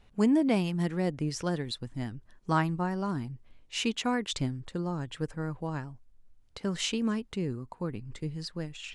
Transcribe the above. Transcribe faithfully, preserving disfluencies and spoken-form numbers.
When the dame had read these letters with him, line by line, she charged him to lodge with her a while, till she might do according to his wish.